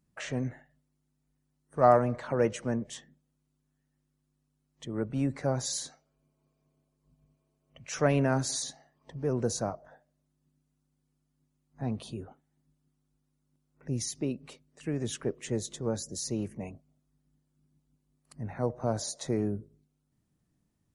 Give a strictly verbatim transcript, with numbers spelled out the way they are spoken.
action, for our encouragement, to rebuke us, to train us, to build us up. Thank you. Please speak through the Scriptures to us this evening and help us to